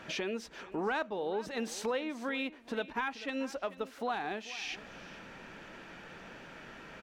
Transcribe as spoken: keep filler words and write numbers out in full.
rebels in slavery to the passions of the flesh,